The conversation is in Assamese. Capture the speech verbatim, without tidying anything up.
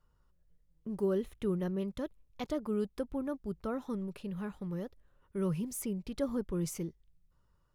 গ'ল্ফ টুৰ্ণামেণ্টত এটা গুৰুত্বপূৰ্ণ পুটৰ সন্মুখীন হোৱাৰ সময়ত ৰহিম চিন্তিত হৈ পৰিছিল।